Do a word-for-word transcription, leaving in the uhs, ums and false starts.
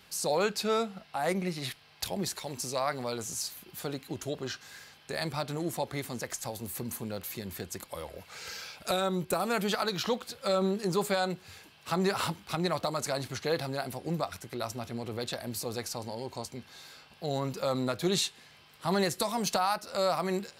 sollte eigentlich, ich traue mich es kaum zu sagen, weil das ist völlig utopisch, der Amp hatte eine U V P von sechstausendfünfhundertvierundvierzig Euro. Ähm, da haben wir natürlich alle geschluckt. Ähm, insofern haben die, haben den auch damals gar nicht bestellt, haben den einfach unbeachtet gelassen nach dem Motto, welcher Amp soll sechstausend Euro kosten. Und ähm, natürlich haben wir ihn jetzt doch am Start, äh, haben ihn